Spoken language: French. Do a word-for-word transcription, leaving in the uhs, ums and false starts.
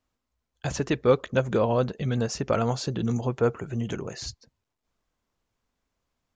À cette époque, Novgorod est menacée par l'avancée de nombreux peuples venus de l'ouest.